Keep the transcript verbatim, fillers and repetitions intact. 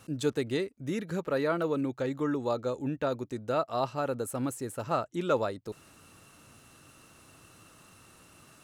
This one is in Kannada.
ಜೊತೆಗೆ ದೀರ್ಘ ಪ್ರಯಾಣವನ್ನು ಕೈಗೊಳ್ಳುವಾಗ ಉಂಟಾಗುತ್ತಿದ್ದ ಆಹಾರದ ಸಮಸ್ಯೆ ಸಹ ಇಲ್ಲವಾಯಿತು.